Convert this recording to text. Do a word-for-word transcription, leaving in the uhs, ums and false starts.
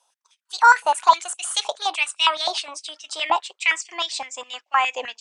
The authors claim to specifically address variations due to geometric transformations in the acquired image.